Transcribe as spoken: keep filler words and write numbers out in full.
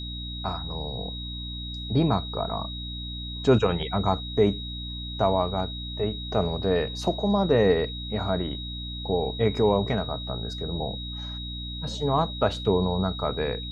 あのリマから徐々に上がっていったは上がっていったので、そこまでやはりこう影響は受けなかったんですけども、私の会った人の中で